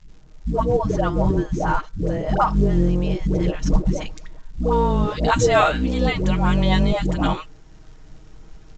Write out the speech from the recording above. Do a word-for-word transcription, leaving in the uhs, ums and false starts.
på sig dem och visa att ja, vi är med i Taylors kompisgäng. Och alltså jag gillar inte de här nya nyheterna om